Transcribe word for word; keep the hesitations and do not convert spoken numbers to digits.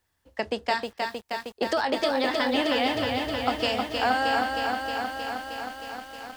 ketika, ketika, ketika itu Adit yang menyerahkan diri ya. Oke, oke, oke, oke, oke, oke.